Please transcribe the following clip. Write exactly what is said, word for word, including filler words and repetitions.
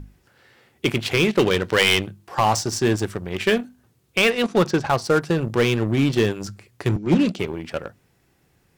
It can change the way the brain processes information and influences how certain brain regions communicate with each other.